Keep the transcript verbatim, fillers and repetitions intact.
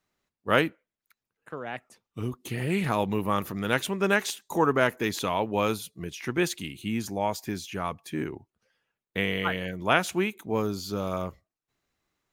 right? Correct. Okay, I'll move on from the next one. The next quarterback they saw was Mitch Trubisky. He's lost his job too. And right. last week was uh,